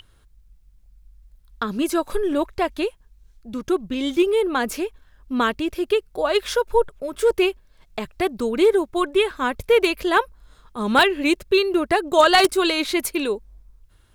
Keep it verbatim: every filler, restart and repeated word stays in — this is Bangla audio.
আমি যখন লোকটাকে দুটো বিল্ডিংয়ের মাঝে মাটি থেকে কয়েকশো ফুট উঁচুতে একটা দড়ির ওপর দিয়ে হাঁটতে দেখলাম, আমার হৃৎপিণ্ডটা গলায় চলে এসেছিল।